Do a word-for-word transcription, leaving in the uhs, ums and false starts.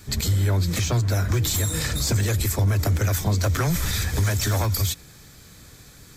qui ont des chances d'aboutir. Ça veut dire qu'il faut remettre un peu la France d'aplomb, remettre l'Europe aussi.